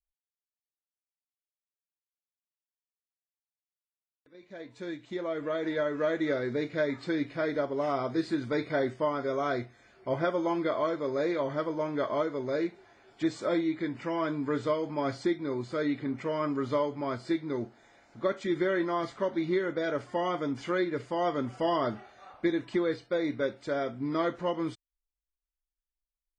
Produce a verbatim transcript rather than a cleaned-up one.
V K two Kilo Radio Radio, V K two K R R, this is V K five L A. I'll have a longer overlay, I'll have a longer overlay, just so you can try and resolve my signal, so you can try and resolve my signal. I've got you a very nice copy here, about a five and three to five and five, bit of Q S B, but uh, no problems.